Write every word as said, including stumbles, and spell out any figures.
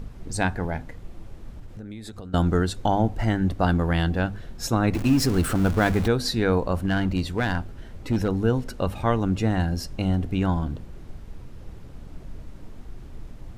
Zacharek. The musical numbers, all penned by Miranda, slide easily from the braggadocio of nineties rap to the lilt of Harlem jazz and beyond.